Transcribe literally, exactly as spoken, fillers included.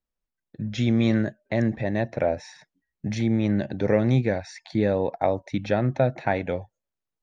Ĝi min enpenetras, ĝi min dronigas kiel altiĝanta tajdo.